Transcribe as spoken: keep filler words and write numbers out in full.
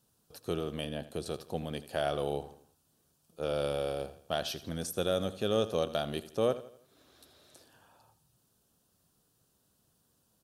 körülmények között kommunikáló másik miniszterelnök jelölt, Orbán Viktor.